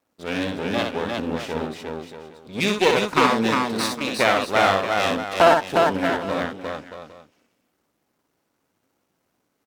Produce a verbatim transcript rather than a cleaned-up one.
the networking show, you get a comment to speak out loud and talk to America.